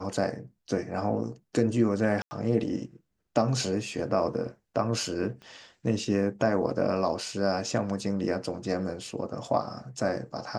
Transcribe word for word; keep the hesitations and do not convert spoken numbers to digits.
后再对，然后根据我在行业里当时学到的，当时那些带我的老师啊、项目经理啊、总监们说的话，再把它